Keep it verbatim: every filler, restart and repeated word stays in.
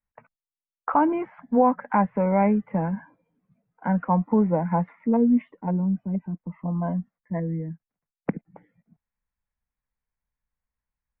Connie's work as a writer and composer has flourished alongside her performance career.